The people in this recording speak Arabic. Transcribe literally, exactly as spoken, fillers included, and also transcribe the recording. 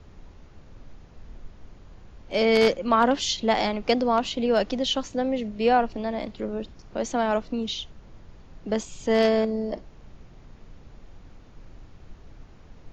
أه معرفش، لا يعني بجد معرفش ليه، واكيد الشخص ده مش بيعرف ان انا introvert، هو لسه ما يعرفنيش. بس أه